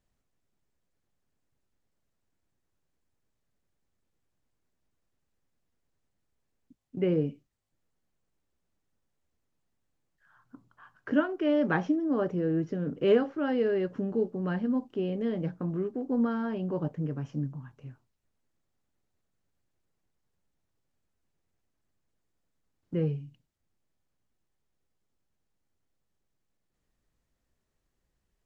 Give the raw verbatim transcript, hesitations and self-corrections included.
네. 그런 게 맛있는 것 같아요. 요즘 에어프라이어에 군고구마 해먹기에는 약간 물고구마인 것 같은 게 맛있는 것 같아요. 네.